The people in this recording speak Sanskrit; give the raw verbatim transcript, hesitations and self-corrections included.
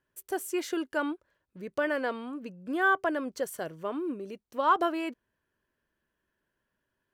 स्थस्य शुल्कं, विपणनं, विज्ञापनं च सर्वं मिलित्वा भवेत्।